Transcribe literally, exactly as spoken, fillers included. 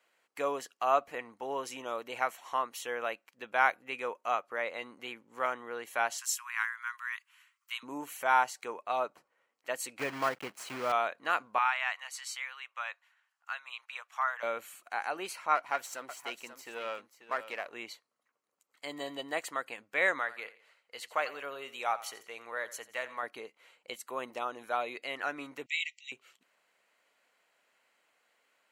goes up, and bulls, you know, they have humps, or like the back, they go up, right? And they run really fast. That's the way I remember it. They move fast, go up. That's a good market to uh, not buy at necessarily, but I mean, be a part of. At least ha- have some stake have some into the into market, the... at least. And then the next market, bear market, is quite literally the opposite thing, where it's a dead market. It's going down in value, and I mean, debatably,